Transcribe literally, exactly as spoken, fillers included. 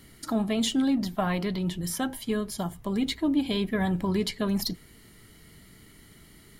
is conventionally divided into the subfields of political behavior and political institutions.